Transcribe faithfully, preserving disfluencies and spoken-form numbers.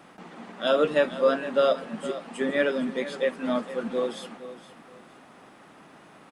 I would have won the Junior Olympics if not for those